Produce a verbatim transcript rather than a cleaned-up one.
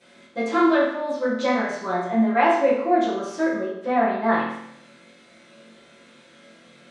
The tumblerfuls were generous ones, and the raspberry cordial was certainly very nice.